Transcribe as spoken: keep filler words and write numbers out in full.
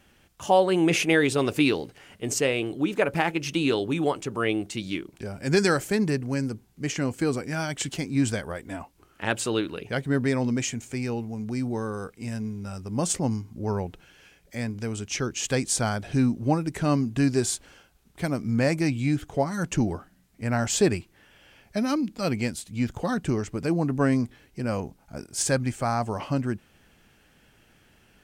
calling missionaries on the field and saying, we've got a package deal we want to bring to you. Yeah, and then they're offended when the missionary on the field is like, yeah, I actually can't use that right now. Absolutely. I can remember being on the mission field when we were in uh, the Muslim world, and there was a church stateside who wanted to come do this kind of mega youth choir tour in our city. And I'm not against youth choir tours, but they wanted to bring, you know, seventy-five or one hundred